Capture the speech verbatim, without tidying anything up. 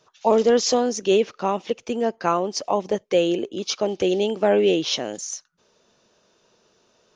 Orderson gave conflicting accounts of the tale, each containing variations.